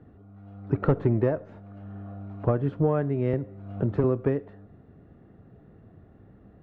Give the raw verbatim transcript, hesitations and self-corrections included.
the cutting depth by just winding in until a bit